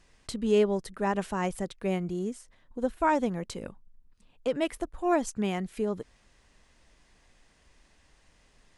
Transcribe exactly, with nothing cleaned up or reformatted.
to be able to gratify such grandees with a farthing or two. It makes the poorest man feel that